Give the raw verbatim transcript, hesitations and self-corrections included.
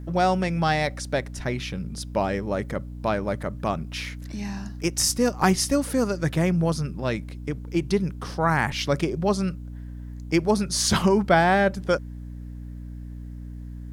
overwhelming my expectations by like a by like a bunch. Yeah. It's still I still feel that the game wasn't like it it didn't crash. Like it wasn't it wasn't so bad that